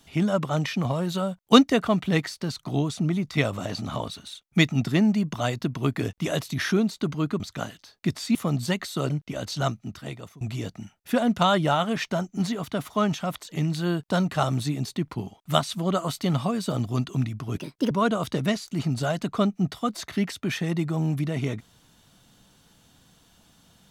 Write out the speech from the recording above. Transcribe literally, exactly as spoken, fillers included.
Hillebrandtschen Häuser und der Komplex des großen Militärwaisenhauses. Mittendrin die breite Brücke, die als die schönste Brücke galt, geziert von sechs Säulen, die als Lampenträger fungierten. Für ein paar Jahre standen sie auf der Freundschaftsinsel, dann kamen sie ins Depot. Was wurde aus den Häusern rund um die Brücke? Die Gebäude auf der westlichen Seite konnten trotz Kriegsbeschädigungen wiederhergestellt werden.